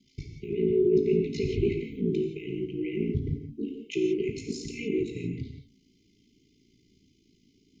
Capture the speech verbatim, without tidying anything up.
I mean, I've always been particularly fond of Ben Grimm. What drew next to stay with him?